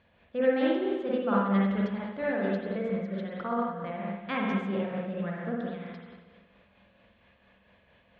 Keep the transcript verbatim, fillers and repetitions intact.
They remained in the city long enough to attend thoroughly to the business which had called them there, and to see everything worth looking at.